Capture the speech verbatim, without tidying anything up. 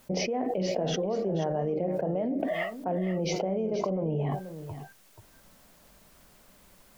L'agència està subordinada directament al Ministeri d'Economia.